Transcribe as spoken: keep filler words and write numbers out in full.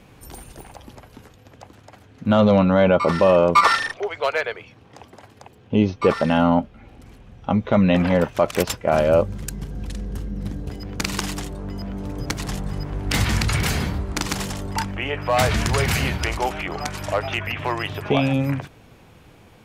Another one right up above. Moving on enemy. He's dipping out. I'm coming in here to fuck this guy up. Be advised, U A V is bingo fuel. R T B for resupply. Ping.